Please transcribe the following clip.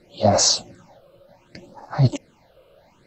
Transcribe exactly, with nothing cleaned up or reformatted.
Yes. I